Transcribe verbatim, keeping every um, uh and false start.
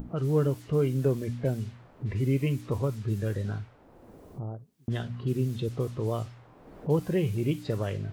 ᱨᱩᱣᱟᱹᱲ ᱚᱠᱛᱚ ᱤᱧ ᱫᱚ ᱢᱤᱫᱴᱟᱝ ᱫᱷᱤᱨᱤ ᱨᱤᱧ ᱛᱚᱦᱚᱫ ᱵᱷᱤᱸᱫᱟᱹᱲᱮᱱᱟ ᱟᱨ ᱤᱧᱟᱹᱜ ᱠᱤᱨᱤᱧ ᱡᱚᱛᱚ ᱛᱚᱣᱟ ᱚᱛ ᱨᱮ ᱦᱤᱨᱤᱡ ᱪᱟᱵᱟᱭᱮᱱᱟ।